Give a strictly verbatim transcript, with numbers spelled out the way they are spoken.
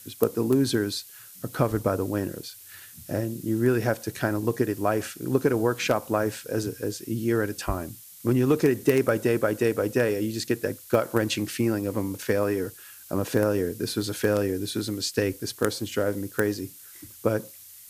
but the losers are covered by the winners. And you really have to kind of look at it life, look at a workshop life as a, as a year at a time. When you look at it day by day by day by day, you just get that gut-wrenching feeling of I'm a failure, I'm a failure, this was a failure, this was a mistake, this person's driving me crazy. But